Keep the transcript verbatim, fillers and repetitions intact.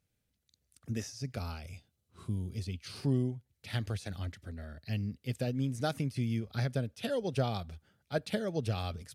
this is a guy who is a true ten percent entrepreneur. And if that means nothing to you, I have done a terrible job, a terrible job